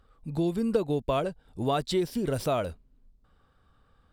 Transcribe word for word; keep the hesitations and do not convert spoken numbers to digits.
Govind Gopal वाचेसी Rasal.